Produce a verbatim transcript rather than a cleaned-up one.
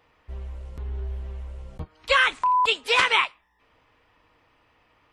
God f***ing damn it!